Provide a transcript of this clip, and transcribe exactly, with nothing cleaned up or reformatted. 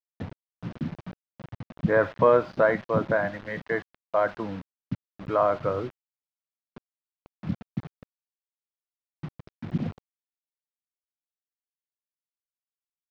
Their first site was the animated cartoon Flower Girls.